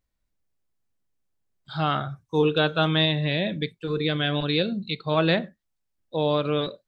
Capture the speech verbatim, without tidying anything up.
हाँ, कोलकाता में है विक्टोरिया मेमोरियल, एक हॉल है। और